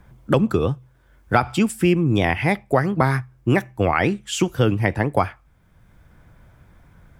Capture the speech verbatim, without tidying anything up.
đóng cửa. Rạp chiếu phim, nhà hát, quán bar ngắt ngoải suốt hơn hai tháng qua.